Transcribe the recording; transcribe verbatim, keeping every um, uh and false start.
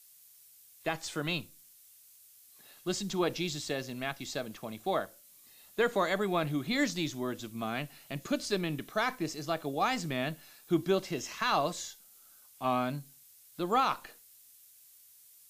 That's for me. Listen to what Jesus says in Matthew seven twenty-four. Therefore, everyone who hears these words of mine and puts them into practice is like a wise man who built his house on the rock.